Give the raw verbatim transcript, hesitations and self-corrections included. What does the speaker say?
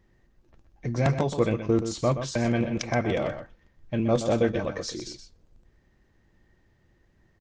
Examples would include smoked salmon and caviar, and most other delicacies.